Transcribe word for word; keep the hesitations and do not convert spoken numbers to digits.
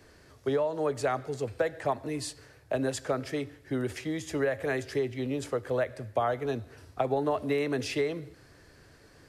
We all know examples of big companies in this country who refuse to recognise trade unions for collective bargaining. I will not name and shame,